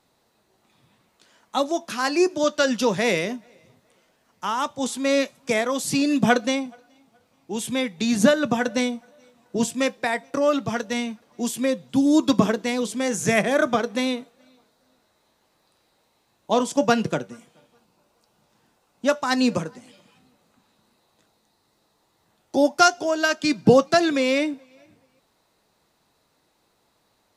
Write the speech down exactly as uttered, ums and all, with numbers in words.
अब वो खाली बोतल जो है, आप उसमें केरोसिन भर दें, उसमें डीजल भर दें, उसमें पेट्रोल भर दें, उसमें दूध भर दें, उसमें जहर भर दें और उसको बंद कर दें, या पानी भर दें। कोका कोला की बोतल में